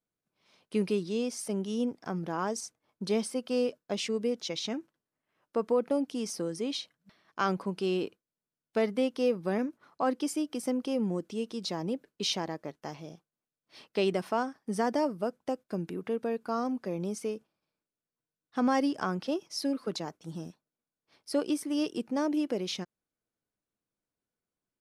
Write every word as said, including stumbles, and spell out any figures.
کیونکہ یہ سنگین امراض جیسے کہ عشوب چشم، پپوٹوں کی سوزش، آنکھوں کے پردے کے ورم اور کسی قسم کے موتیے کی جانب اشارہ کرتا ہے۔ کئی دفعہ زیادہ وقت تک کمپیوٹر پر کام کرنے سے ہماری آنکھیں سرخ ہو جاتی ہیں، سو اس لیے اتنا بھی پریشان